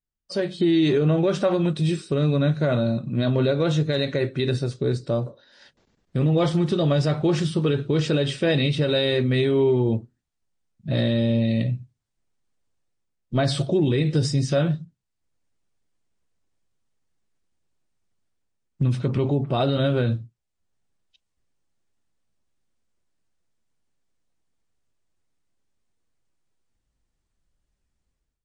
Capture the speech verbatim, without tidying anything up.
Só que eu não gostava muito de frango, né, cara? Minha mulher gosta de galinha caipira, essas coisas e tal. Eu não gosto muito não, mas a coxa e sobrecoxa, ela é diferente, ela é meio é, mais suculenta, assim, sabe? Não fica preocupado, né, velho?